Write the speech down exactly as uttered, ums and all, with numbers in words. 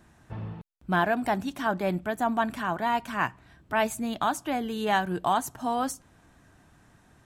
มาเริ่มกันที่ข่าวเด่นประจำวันข่าวแรกค่ะไปรษณีย์ออสเตรเลียหรือ Auspost